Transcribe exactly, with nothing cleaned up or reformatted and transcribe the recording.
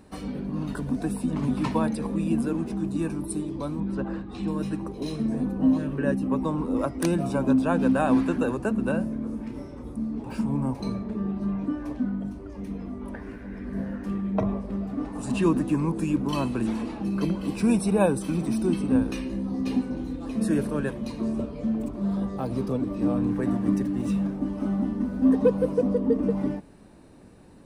Как будто в фильме, ебать, охуеть, за ручку держатся, ебануться, все адекватно, ой, ой, блядь, и потом отель Джага-Джага, да, вот это, вот это, да? Пошел нахуй. Сначала такие, ну ты еблан, блядь. Кому... Что я теряю? Скажите, что я теряю? Все, я в туалет. А, где туалет? Я не пойду, буду терпеть.